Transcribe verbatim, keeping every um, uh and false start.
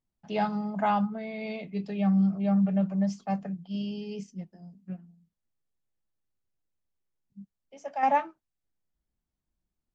yang rame gitu, yang yang benar-benar strategis gitu. Hmm. Jadi sekarang